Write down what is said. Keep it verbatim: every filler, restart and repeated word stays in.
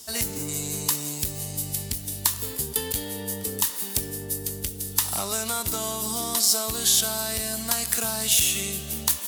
Але надовго залишає найкращі